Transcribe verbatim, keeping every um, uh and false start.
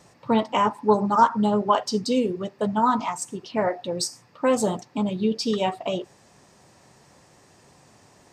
printf will not know what to do with the non-ASCII characters present in a U T F eight.